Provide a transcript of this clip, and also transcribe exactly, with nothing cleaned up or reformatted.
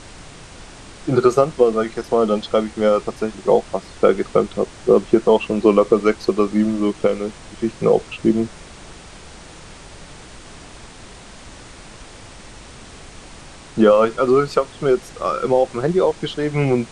interessant war, sage ich jetzt mal, dann schreibe ich mir tatsächlich auch, was ich da geträumt habe. Da habe ich jetzt auch schon so locker sechs oder sieben so kleine Geschichten aufgeschrieben. Ja, ich, also ich habe es mir jetzt äh, immer auf dem Handy aufgeschrieben und